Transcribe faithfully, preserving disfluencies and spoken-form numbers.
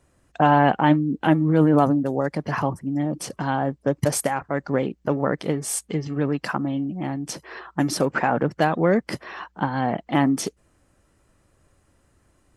Uh, I'm I'm really loving the work at the Health Unit. Uh, the the staff are great. The work is is really coming, and I'm so proud of that work. Uh, and